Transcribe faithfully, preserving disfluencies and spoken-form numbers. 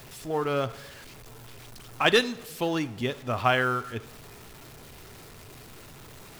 Florida. I didn't fully get the higher... It,